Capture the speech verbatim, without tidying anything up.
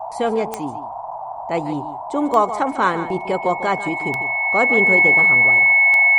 雙一致。第二，中國侵犯別嘅國家主權，改變佢哋嘅行為。